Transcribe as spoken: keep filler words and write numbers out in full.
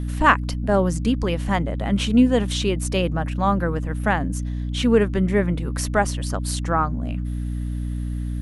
Fact, Belle was deeply offended, and she knew that if she had stayed much longer with her friends, she would have been driven to express herself strongly.